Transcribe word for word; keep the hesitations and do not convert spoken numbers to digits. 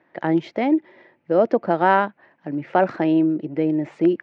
איינשטיין, ואוטו קרא על מפעל חיים בידי נשיא